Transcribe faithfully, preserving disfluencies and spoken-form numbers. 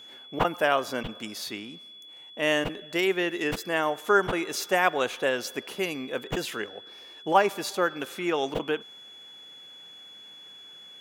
one thousand B C, and David is now firmly established as the king of Israel. Life is starting to feel a little bit